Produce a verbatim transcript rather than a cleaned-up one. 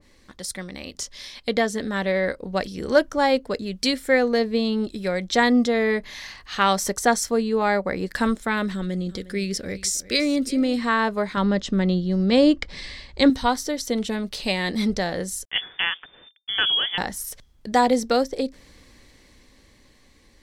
not discriminate. It doesn't matter what you look like, what you do for a living, your gender, how successful you are, where you come from, how many degrees or experience you may have, or how much money you make. Imposter syndrome can and does us. That is both a